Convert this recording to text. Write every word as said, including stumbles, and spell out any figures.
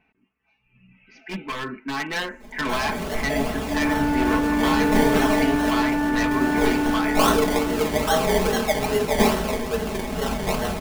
Speedbird Niner, turn left, head into seven zero five, nothing five, level three five.